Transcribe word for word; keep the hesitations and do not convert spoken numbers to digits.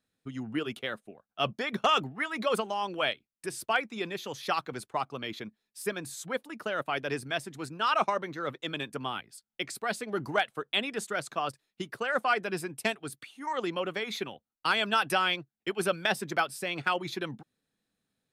who you really care for. A big hug really goes a long way. Despite the initial shock of his proclamation, Simmons swiftly clarified that his message was not a harbinger of imminent demise. Expressing regret for any distress caused, he clarified that his intent was purely motivational. I am not dying. It was a message about saying how we should embrace